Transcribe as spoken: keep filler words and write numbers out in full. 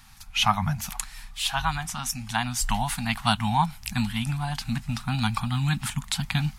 Charamanza. Charamanza ist ein kleines Dorf in Ecuador, im Regenwald, mittendrin. Man kommt da nur mit dem Flugzeug hin.